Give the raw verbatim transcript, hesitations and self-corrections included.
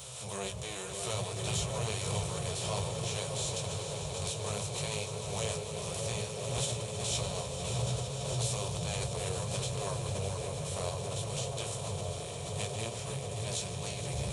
Greybeard fell in disarray over his hollow chest. His breath came and went with a thin, whistling sound, as though the damp air of this dark morning found as much difficulty in entering as in leaving it.